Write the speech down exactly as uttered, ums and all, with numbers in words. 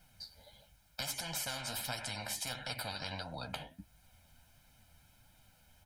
Distant sounds of fighting still echoed in the wood.